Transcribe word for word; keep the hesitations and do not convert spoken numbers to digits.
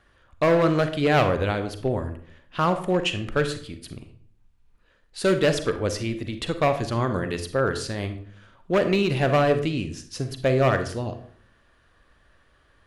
O unlucky hour that I was born, how fortune persecutes me! So desperate was he that he took off his armor and his spurs, saying, What need have I of these, since Bayard is law?